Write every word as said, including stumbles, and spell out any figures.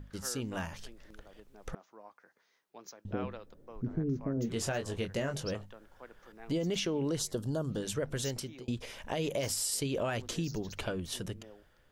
It seemed like. Thinking that I didn't have enough rocker. Once I bowed out the boat, I had far too. He decided to get down to it. The initial list of numbers represented the A S C I keyboard codes for the